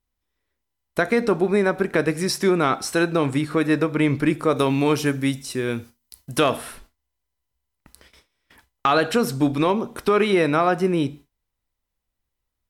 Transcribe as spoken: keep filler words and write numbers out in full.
Takéto bubny napríklad existujú na Strednom východe. Dobrým príkladom môže byť Dove. Ale čo s bubnom, ktorý je naladený